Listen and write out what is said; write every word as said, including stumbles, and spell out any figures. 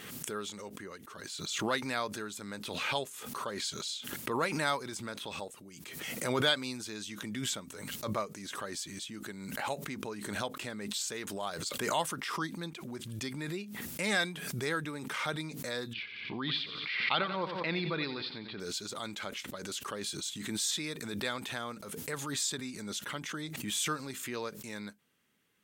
There's an opioid crisis. Right now, there's a mental health crisis. But right now, it is Mental Health Week. And what that means is you can do something about these crises. You can help people. You can help CAMH save lives. They offer treatment with dignity, and they are doing cutting-edge research. I don't know if anybody listening to this is untouched by this crisis. You can see it in the downtown of every city in this country. You certainly feel it in